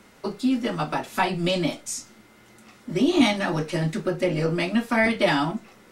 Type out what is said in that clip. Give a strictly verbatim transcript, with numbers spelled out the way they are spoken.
I'll give them about five minutes. Then I would tell them to put their little magnifier down